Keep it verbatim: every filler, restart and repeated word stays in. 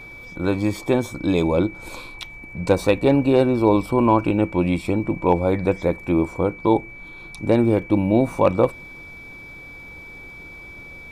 resistance level. The second gear is also not in a position to provide the tractive effort, so then we have to move for the